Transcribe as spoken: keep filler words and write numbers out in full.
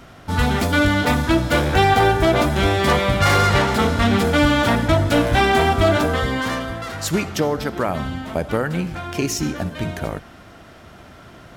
Sweet Georgia Brown by Bernie, Casey and Pinkard.